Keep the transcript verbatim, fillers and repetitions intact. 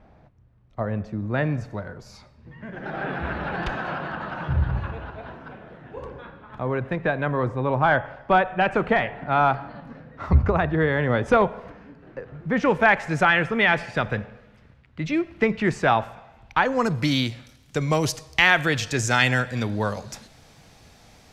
are into lens flares. I would think that number was a little higher, but that's okay. Uh, I'm glad you're here anyway. So, visual effects designers, let me ask you something. Did you think to yourself, I want to be the most average designer in the world?